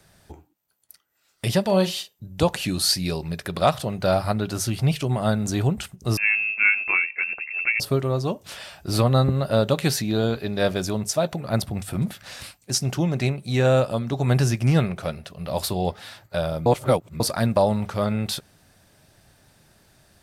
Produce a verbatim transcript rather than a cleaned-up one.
Ich habe euch DocuSeal mitgebracht und da handelt es sich nicht um einen Seehund oder so, sondern äh, DocuSeal in der Version zwei Punkt eins Punkt fünf ist ein Tool, mit dem ihr ähm, Dokumente signieren könnt und auch so äh, einbauen könnt.